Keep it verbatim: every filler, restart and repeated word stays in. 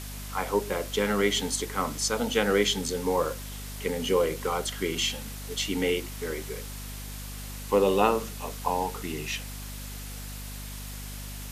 I hope that generations to come, seven generations and more, can enjoy God's creation, which he made very good, for the love of all creation.